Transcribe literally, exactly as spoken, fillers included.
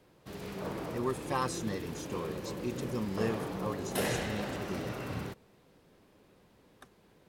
They were fascinating stories. Each of them lived or is listening to the end.